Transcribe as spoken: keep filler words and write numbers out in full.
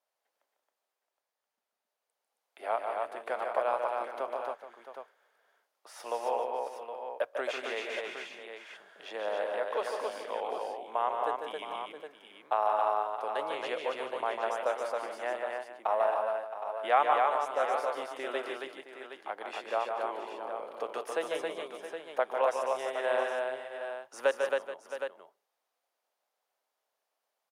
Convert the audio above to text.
Já, já teďka napadá takový to, takový to slovo appreciation, že jako slovo mám ten tým a to není, že oni mají na starosti mě, ale já mám na starosti ty lidi. A když dám to docenění, tak vlastně je zvednu.